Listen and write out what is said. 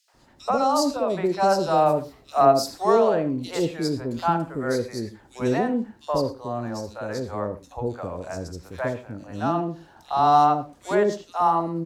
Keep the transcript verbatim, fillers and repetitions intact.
but also because of uh, swirling issues and controversies within post-colonial studies, or POCO as it's affectionately known, uh, which um,